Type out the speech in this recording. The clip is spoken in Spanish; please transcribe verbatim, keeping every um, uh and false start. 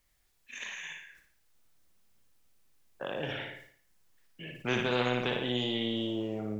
Eh, Literalmente. Y